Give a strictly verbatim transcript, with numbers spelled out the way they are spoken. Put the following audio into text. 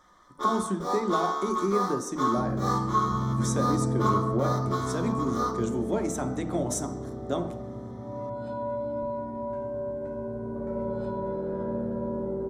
Consultez leur E-Ear de cellulaire. Vous savez ce que je vois, et vous savez que, vous, que je vous vois et ça me déconcentre. Donc,